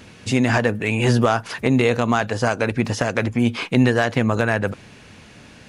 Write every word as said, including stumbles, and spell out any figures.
shine hadaf ɗin Hizba, inda ya kamata sa ƙarfi ta sa ƙarfi, inda za ta yi magana da